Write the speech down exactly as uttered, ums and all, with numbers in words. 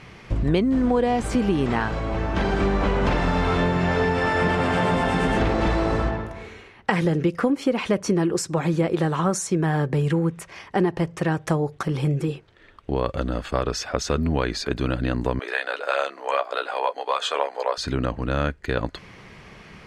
من مراسلينا. أهلا بكم في رحلتنا الأسبوعية إلى العاصمة بيروت. أنا بترا طوق الهندي وأنا فارس حسن، ويسعدنا أن ينضم إلينا الآن وعلى الهواء مباشرة مراسلنا هناك